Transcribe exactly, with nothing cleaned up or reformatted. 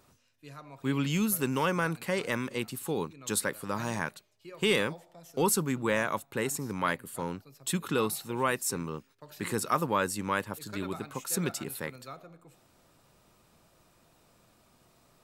We will use the Neumann K M eighty-four, just like for the hi-hat. Here, also beware of placing the microphone too close to the right cymbal, because otherwise you might have to deal with the proximity effect.